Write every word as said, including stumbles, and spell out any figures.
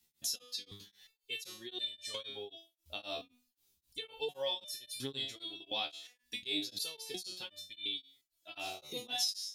myself to. It's a really enjoyable, um, you know, overall, it's, it's really enjoyable to watch. The games themselves can sometimes be uh, less